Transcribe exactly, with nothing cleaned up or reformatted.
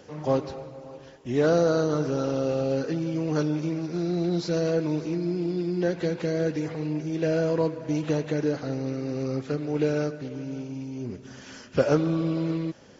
قد يا أيها الإنسان إنك كادح إلى ربك كدحا فملاقيه فأما